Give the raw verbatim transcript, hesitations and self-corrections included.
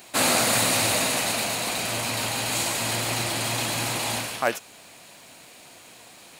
Halt.